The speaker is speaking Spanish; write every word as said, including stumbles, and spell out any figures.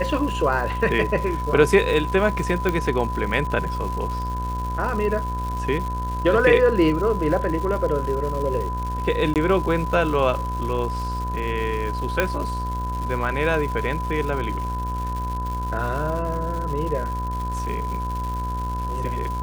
Eso es usual. Sí. Pero sí, el tema es que siento que se complementan esos dos. Ah, mira. Sí. Yo no he leído el libro, vi la película, pero el libro no lo leí. Es que el libro cuenta lo, los eh, sucesos de manera diferente en la película. Ah, mira. Sí. Mira. Sí.